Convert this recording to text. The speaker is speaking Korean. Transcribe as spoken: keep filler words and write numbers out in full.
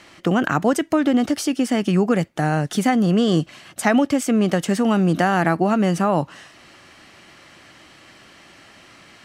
동안 아버지 뻘 되는 택시기사에게 욕을 했다. 기사님이 잘못했습니다. 죄송합니다. 라고 하면서